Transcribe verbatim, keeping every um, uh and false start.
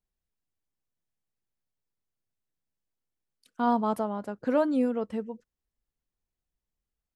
아, 맞아, 맞아. 그런 이유로 대부분,